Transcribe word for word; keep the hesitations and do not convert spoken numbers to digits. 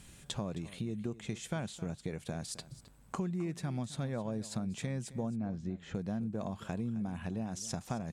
تاریخی دو کشور صورت گرفته است. کلیه تماس‌های آقای سانچز با نزدیک شدن به آخرین مرحله از سفرش